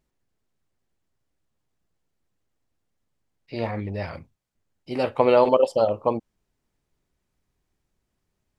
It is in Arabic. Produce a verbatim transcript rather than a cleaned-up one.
ايه يا عم ده يا عم؟ ايه الارقام اللي اول مره اسمع الارقام دي؟